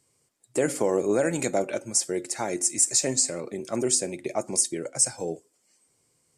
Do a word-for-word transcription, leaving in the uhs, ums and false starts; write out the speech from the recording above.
Therefore, learning about atmospheric tides is essential in understanding the atmosphere as a whole.